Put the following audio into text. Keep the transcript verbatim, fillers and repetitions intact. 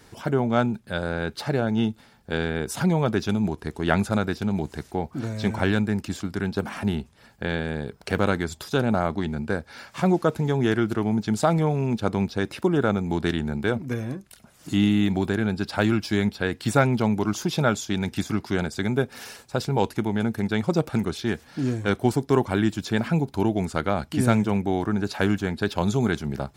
활용한 에, 차량이 에, 상용화되지는 못했고 양산화되지는 못했고 네. 지금 관련된 기술들은 이제 많이 에, 개발하기 위해서 투자를 나가고 있는데 한국 같은 경우 예를 들어보면 지금 쌍용 자동차의 티볼리라는 모델이 있는데요. 네. 이 모델은 이제 자율주행차의 기상 정보를 수신할 수 있는 기술을 구현했어요. 근데 사실 뭐 어떻게 보면은 굉장히 허접한 것이 예. 고속도로 관리 주체인 한국도로공사가 기상 정보를 이제 자율주행차에 전송을 해줍니다.